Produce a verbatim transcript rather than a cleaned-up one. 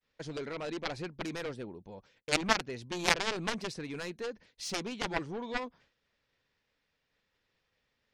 caso del Real Madrid para ser primeros de grupo. El martes, Villarreal, Manchester United, Sevilla, Wolfsburgo.